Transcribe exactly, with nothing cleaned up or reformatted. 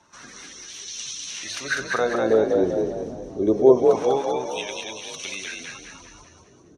И слышит правильный ответ. Любовь к Богу и любовь к ближнему.